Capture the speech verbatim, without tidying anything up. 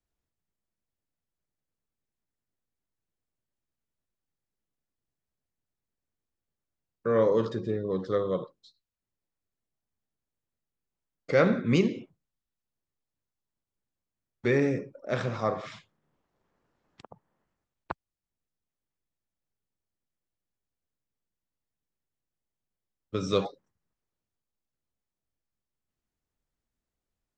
اه قلت تاني، قلت لك غلط. كم مين؟ بآخر حرف. بالظبط.